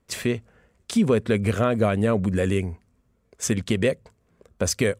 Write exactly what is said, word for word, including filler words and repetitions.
fait, qui va être le grand gagnant au bout de la ligne? C'est le Québec. Parce qu'on